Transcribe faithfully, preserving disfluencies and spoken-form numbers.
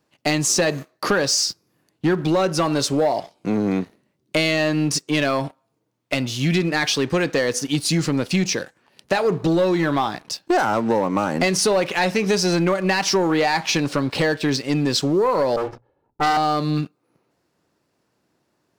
and said, Chris, your blood's on this wall. Mm-hmm. And, you know, and you didn't actually put it there. It's it's you from the future. That would blow your mind. Yeah, it would blow my mind. And so, like, I think this is a natural reaction from characters in this world. Um,